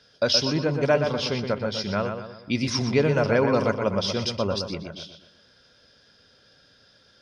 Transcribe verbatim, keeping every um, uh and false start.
Assoliren gran ressò internacional i difongueren arreu les reclamacions palestines.